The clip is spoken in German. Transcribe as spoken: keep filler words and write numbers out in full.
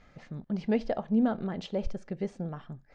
Und ich möchte auch niemandem ein schlechtes Gewissen machen.